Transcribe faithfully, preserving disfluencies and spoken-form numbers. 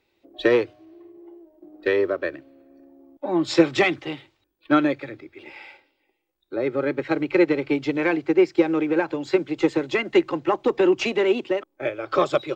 Sì, sì, va bene. Un sergente? Non è credibile. Lei vorrebbe farmi credere che i generali tedeschi hanno rivelato a un semplice sergente il complotto per uccidere Hitler? È la cosa più